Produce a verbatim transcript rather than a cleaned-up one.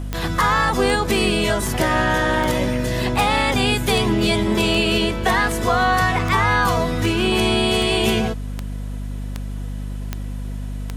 I will be your sky. Anything you need, that's what I'll be.